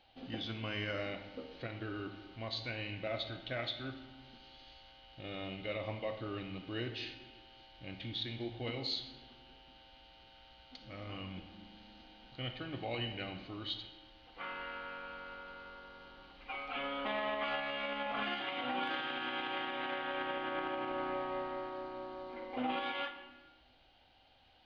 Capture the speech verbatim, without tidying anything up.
using my uh, Fender Mustang Bastard caster. Um, got a humbucker in the bridge and two single coils. Um, I'm going to turn the volume down first.